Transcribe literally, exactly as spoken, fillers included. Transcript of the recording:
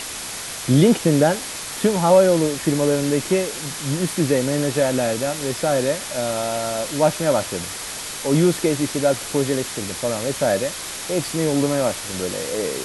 LinkedIn'den tüm havayolu firmalarındaki üst düzey menajerlerden vesaire e, ulaşmaya başladım. O use case işte biraz projeleştirdim falan vesaire. Hepsini yollamaya başladım böyle. E,